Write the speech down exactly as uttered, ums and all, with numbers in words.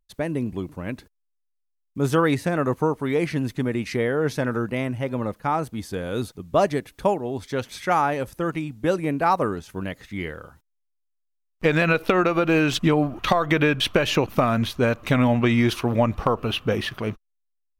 spending blueprint. Missouri Senate Appropriations Committee Chair Senator Dan Hegeman of Cosby says the budget totals just shy of thirty billion dollars for next year. And then a third of it is, you know, targeted special funds that can only be used for one purpose, basically.